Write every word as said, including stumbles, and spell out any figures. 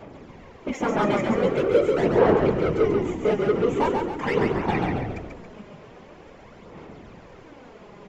If someone is committing this like that, there will be some kind of harm.